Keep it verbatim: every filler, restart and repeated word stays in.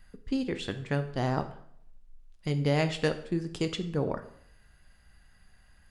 Peterson jumped out and dashed up to the kitchen door.